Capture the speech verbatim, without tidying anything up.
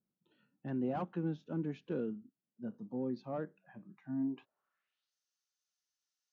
And the alchemist understood that the boy's heart had returned.